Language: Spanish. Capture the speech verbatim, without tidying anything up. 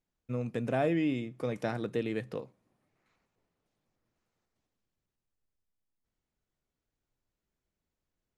en un pendrive y conectas a la tele y ves todo.